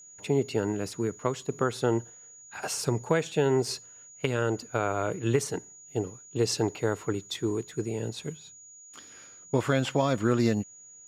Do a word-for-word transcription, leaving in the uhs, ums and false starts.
opportunity unless we approach the person, ask some questions, and uh, listen, you know, listen carefully to to the answers. Well, Francois, I've really enjoyed